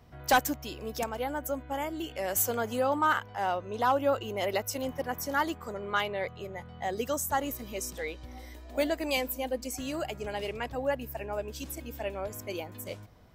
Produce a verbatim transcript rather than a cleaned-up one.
Ciao a tutti, mi chiamo Arianna Zomparelli, eh, sono di Roma, eh, mi laureo in Relazioni Internazionali con un minor in uh, Legal Studies and History. Quello che mi ha insegnato J C U è di non avere mai paura di fare nuove amicizie e di fare nuove esperienze.